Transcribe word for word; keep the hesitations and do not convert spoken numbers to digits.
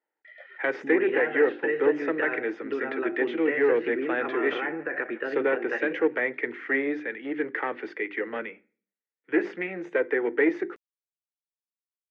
has stated that Europe will build some mechanisms into the digital euro they plan to issue, so that the central bank can freeze and even confiscate your money. This means that they will basically